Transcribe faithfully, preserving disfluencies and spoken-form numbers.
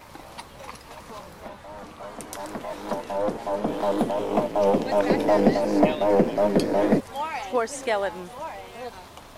Poor skeleton.